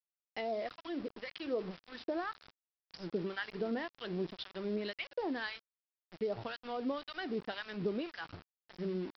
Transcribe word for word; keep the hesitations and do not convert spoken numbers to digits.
איך אומרים, זה כאילו הגבול שלך, אז תזמנה לגדול מעבר לגבול שעכשיו גם עם ילדים בעיניי, זה יכול להיות מאוד מאוד דומה, בעיקר הם דומים לך. אז הם